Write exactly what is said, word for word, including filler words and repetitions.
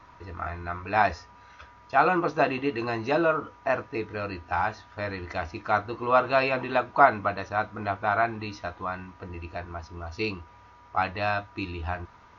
S M A enam belas. Calon peserta didik dengan jalur R T prioritas, verifikasi kartu keluarga yang dilakukan pada saat pendaftaran di satuan pendidikan masing-masing pada pilihan